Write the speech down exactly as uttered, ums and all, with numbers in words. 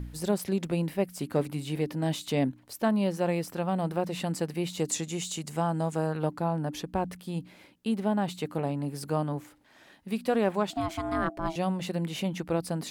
Wzrost liczby infekcji COVID dziewiętnaście. W stanie zarejestrowano dwa tysiące dwieście trzydzieści dwa nowe lokalne przypadki i dwanaście kolejnych zgonów. Wiktoria właśnie osiągnęła poziom siedemdziesiąt procent